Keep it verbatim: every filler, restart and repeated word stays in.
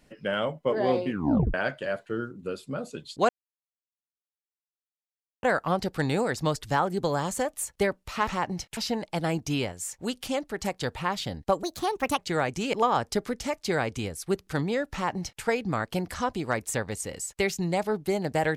now, but right. we'll be back after this message. What are entrepreneurs' most valuable assets? Their patent, passion, and ideas. We can't protect your passion, but we can protect your idea. Law to protect your ideas with premier patent, trademark, and copyright services. There's never been a better